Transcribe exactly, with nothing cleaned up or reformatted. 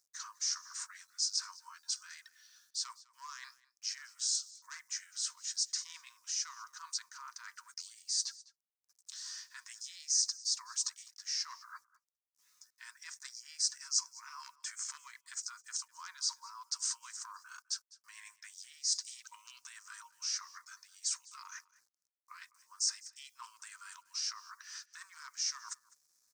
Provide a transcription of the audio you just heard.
come sugar-free, and this is how wine is made. So wine juice, grape juice, which is teeming with sugar, comes in contact with yeast. And the yeast starts to eat the sugar. And if the yeast is allowed to fully, if the, if the wine is allowed to fully ferment, meaning the yeast eat all the available sugar, then the yeast will die. Right? Once they've eaten all the available sugar, then you have a sugar